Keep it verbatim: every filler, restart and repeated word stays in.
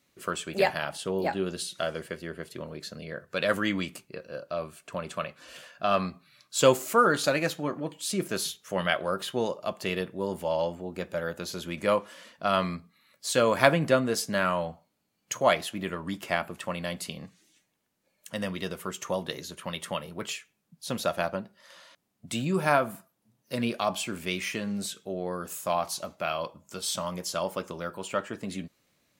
first week yep. and a half. So we'll yep. do this either fifty or fifty-one weeks in the year, but every week of twenty twenty. Um, so first, I guess we'll, we'll see if this format works. We'll update it. We'll evolve. We'll get better at this as we go. Um, so having done this now twice, we did a recap of twenty nineteen, and then we did the first twelve days of twenty twenty, which some stuff happened. Do you have any observations or thoughts about the song itself, like the lyrical structure, things you